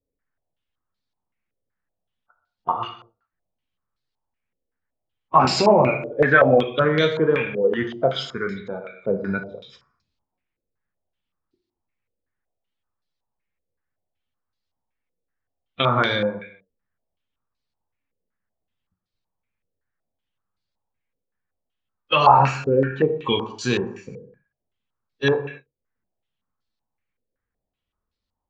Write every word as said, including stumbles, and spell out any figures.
あ、あ、そうなんです。え、じゃあもう大学でももう雪かきするみたいな感じになっちゃうんですか？あ、はい。ああ、それ結構きついですね。え、